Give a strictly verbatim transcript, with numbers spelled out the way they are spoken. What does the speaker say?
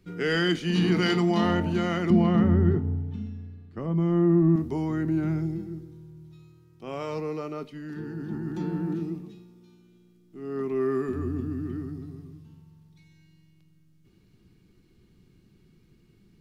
Et j'irai loin, bien loin, comme un bohémien, par la nature, heureux.